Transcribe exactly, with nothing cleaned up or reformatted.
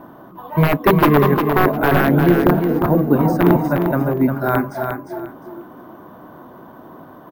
ntiyategereje ko arangiza ahubwo yahise amufata mu biganza